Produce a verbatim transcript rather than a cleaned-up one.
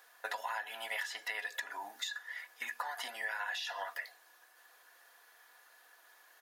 le droit à l'université de Toulouse, il continua à chanter.